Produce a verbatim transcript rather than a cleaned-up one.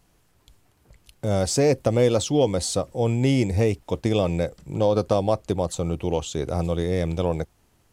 Se, että meillä Suomessa on niin heikko tilanne, no otetaan Matti Mattsson nyt ulos siitä, hän oli E M neljä